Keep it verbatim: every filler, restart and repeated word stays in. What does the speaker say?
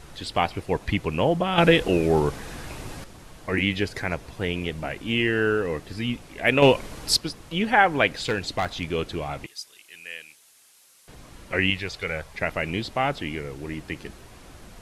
to spots before people know about it, or are you just kind of playing it by ear? Or because I know you have like certain spots you go to, obviously, and then are you just gonna try to find new spots, or are you gonna? What are you thinking?